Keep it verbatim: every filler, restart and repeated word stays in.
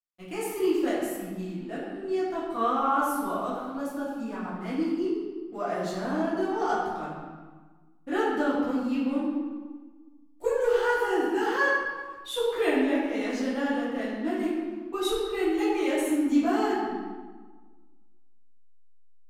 كسر فأسه لم يتقاعس وأخلص في عمله وأجاد وأتقن. رد طيب: كل هذا الذهب؟ شكرا لك يا جلالة الملك، وشكرا لك يا سندباد.